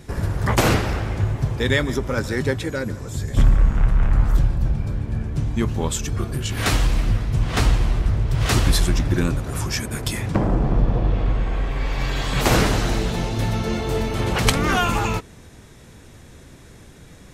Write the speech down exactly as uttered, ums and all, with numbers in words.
Teremos o prazer de atirar em vocês. Eu posso te proteger. Eu preciso de grana para fugir daqui.